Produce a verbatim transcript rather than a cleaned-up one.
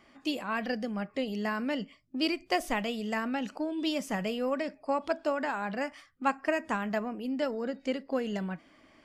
ஆட்டி ஆடுறது மட்டும் இல்லாமல் விரித்த சடை இல்லாமல் கூம்பிய சடையோடு கோபத்தோடு ஆடுற வக்ர தாண்டவம் இந்த ஒரு திருக்கோயிலில் மட்டும்